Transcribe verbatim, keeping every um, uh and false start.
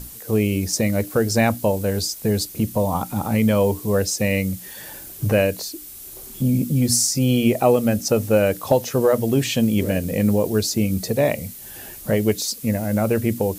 saying, like, for example, there's there's people I, I know who are saying that you, you see elements of the Cultural Revolution even right. in what we're seeing today, right? Which, you know, and other people